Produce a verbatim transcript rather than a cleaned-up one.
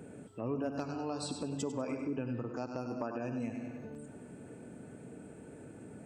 Lalu datanglah si pencoba itu dan berkata kepadanya,